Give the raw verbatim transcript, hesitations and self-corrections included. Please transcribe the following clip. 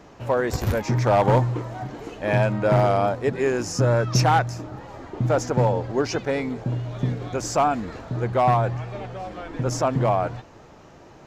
Far East Adventure Travel, and uh, it is uh, Chat Festival, worshiping the sun, the God, the sun god.